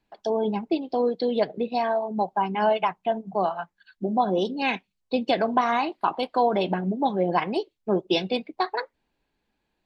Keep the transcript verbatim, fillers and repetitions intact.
Tôi nhắn tin tôi tôi dẫn đi theo một vài nơi đặc trưng của bún bò Huế nha. Trên chợ Đông Ba ấy có cái cô để bằng bún bò Huế gắn ấy, nổi tiếng trên TikTok lắm.